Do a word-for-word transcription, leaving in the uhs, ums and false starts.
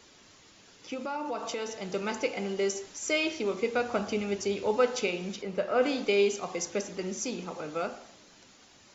Cuba watchers and domestic analysts say he would prefer continuity over change in the early days of his presidency, however.